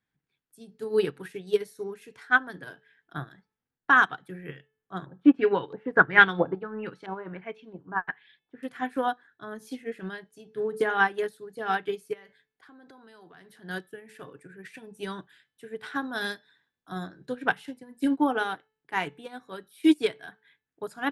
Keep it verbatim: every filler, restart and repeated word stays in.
基督，也不是耶稣，是他们的，嗯，爸爸，就是嗯，具体我是怎么样的，我的英语有限，我也没太听明白。就是他说，嗯，其实什么基督教啊、耶稣教啊这些，他们都没有完全地遵守就是圣经，就是他们，嗯，都是把圣经经过了改编和曲解的。我从来